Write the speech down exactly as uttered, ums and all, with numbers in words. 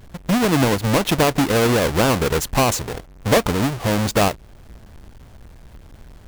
You want to know as much about the area around it as possible. Luckily, Homes dot